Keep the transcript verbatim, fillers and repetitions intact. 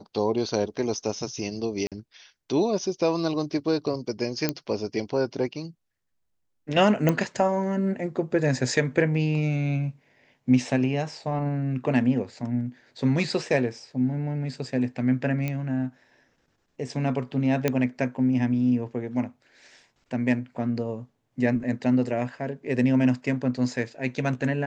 satisfactorio saber que lo estás haciendo bien. ¿Tú has estado en algún tipo de competencia en tu pasatiempo de trekking? No, no, nunca he estado en, en competencia. Siempre mi, mis salidas son con amigos, son, son muy sociales, son muy, muy, muy sociales. También para mí es una, es una oportunidad de conectar con mis amigos, porque bueno, también cuando ya en- entrando a trabajar he tenido menos tiempo, entonces hay que mantener la